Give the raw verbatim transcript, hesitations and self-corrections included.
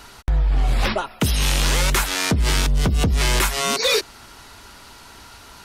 Bop.